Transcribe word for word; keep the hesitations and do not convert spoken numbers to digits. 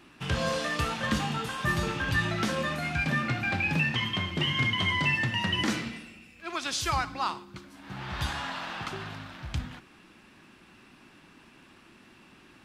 It was a short block.